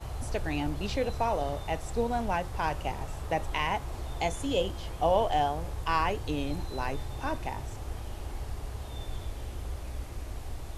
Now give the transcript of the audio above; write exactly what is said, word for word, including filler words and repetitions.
Instagram, be sure to follow at School and Life Podcast. That's at S C H O O L I N Life Podcast.